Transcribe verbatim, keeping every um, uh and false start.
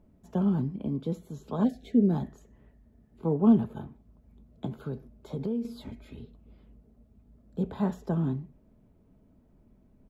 on in just this last two months for one of them. And for today's surgery, it passed on